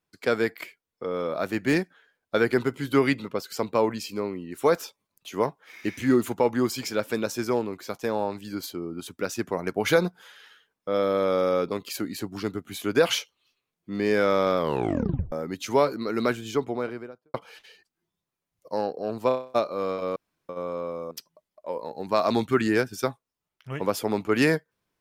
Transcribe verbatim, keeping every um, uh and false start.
qu'avec euh, A V B, avec un peu plus de rythme, parce que Sampaoli, sinon, il est fouette, tu vois. Et puis, euh, il ne faut pas oublier aussi que c'est la fin de la saison, donc certains ont envie de se, de se placer pour l'année prochaine. Euh, donc, il se, il se bouge un peu plus le derche. Mais, euh, euh, mais tu vois, le match de Dijon, pour moi, est révélateur. On, on va... Euh, euh, on va à Montpellier, hein, c'est ça ? Oui. On va sur Montpellier.